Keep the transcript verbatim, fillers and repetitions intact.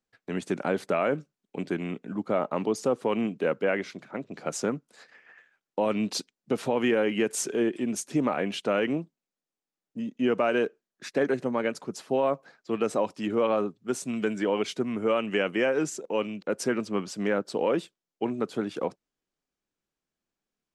nämlich den Alf Dahl und den Luca Armbruster von der Bergischen Krankenkasse. Und bevor wir jetzt äh, ins Thema einsteigen, ihr beide stellt euch noch mal ganz kurz vor, sodass auch die Hörer wissen, wenn sie eure Stimmen hören, wer wer ist, und erzählt uns mal ein bisschen mehr zu euch und natürlich auch